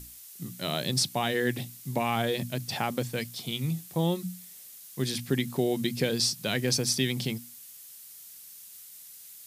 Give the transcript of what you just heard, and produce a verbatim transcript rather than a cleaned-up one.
uh, inspired by a Tabitha King poem, which is pretty cool because I guess that's Stephen King.